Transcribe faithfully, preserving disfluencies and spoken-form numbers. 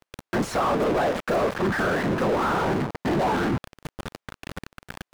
and saw the life go from her and go on and on.